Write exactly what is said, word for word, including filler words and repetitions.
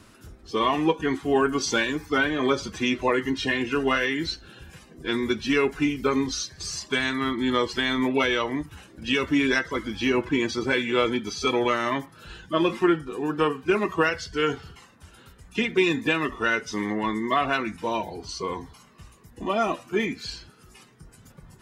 So I'm looking for the same thing, unless the Tea Party can change their ways, and the G O P doesn't stand, you know, stand in the way of them. The G O P acts like the G O P and says, "Hey, you guys need to settle down." And I look for the, for the Democrats to keep being Democrats and not have any balls. So I'm out. Peace.